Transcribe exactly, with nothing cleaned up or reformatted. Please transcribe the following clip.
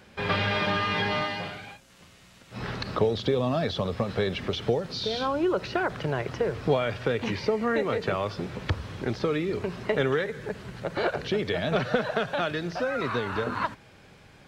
Cold Steel on Ice on the front page for sports. You know, you look sharp tonight, too. Why, thank you so very much, Allison. And so do you. And Rick? Gee, Dan. I didn't say anything, Dan.